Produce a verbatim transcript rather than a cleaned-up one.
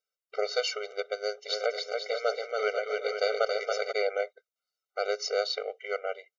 prozesu independentistak eman dituen eta eman ditzakeenak aletzea zegokionari.